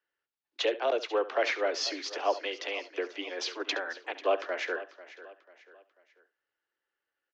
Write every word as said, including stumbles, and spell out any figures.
Jet pilots wear pressurized suits to help maintain their venous return and blood pressure.